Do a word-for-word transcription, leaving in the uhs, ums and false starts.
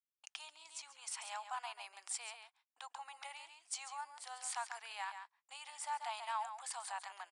केनि जिउनि सायाव बानायनाय मोनसे डकुमेन्टारि जीवन जल सागरिया नैरोजा दाइन आव फोसावजादोंमोन।